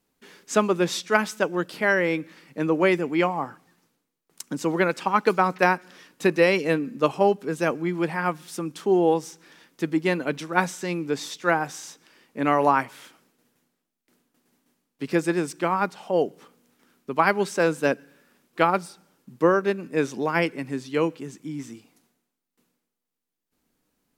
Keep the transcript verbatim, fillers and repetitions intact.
some of the stress that we're carrying in the way that we are. And so we're going to talk about that today, and the hope is that we would have some tools to begin addressing the stress in our life. Because it is God's hope. The Bible says that God's burden is light and his yoke is easy.